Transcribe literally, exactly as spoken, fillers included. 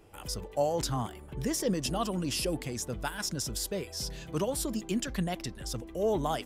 of all time. This image not only showcased the vastness of space, but also the interconnectedness of all life